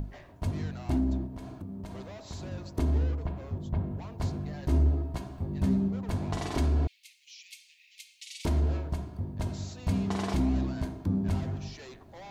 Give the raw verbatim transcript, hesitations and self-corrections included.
Fear not, for thus says the Lord of hosts, once again, in a little while, shake the earth and the sea and the dry land, and I will shake all